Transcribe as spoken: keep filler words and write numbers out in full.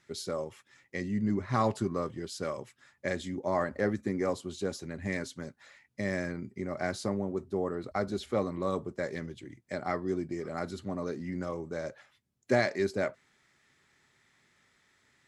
yourself, and you knew how to love yourself as you are, and everything else was just an enhancement. And, you know, as someone with daughters, I just fell in love with that imagery, and I really did. And I just want to let you know that that is that